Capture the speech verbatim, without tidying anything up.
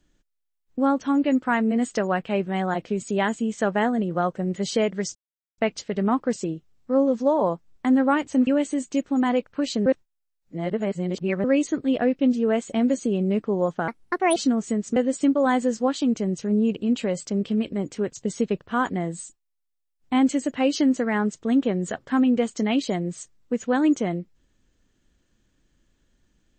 While Tongan Prime Minister Wakavemela Kusiasi Sovaleni welcomed the shared respect for democracy, rule of law, and the rights and U S's diplomatic push and recently opened U S embassy in Nuku'alofa, operational since May, symbolizes Washington's renewed interest and commitment to its Pacific partners. Anticipations around Blinken's upcoming destinations, with Wellington,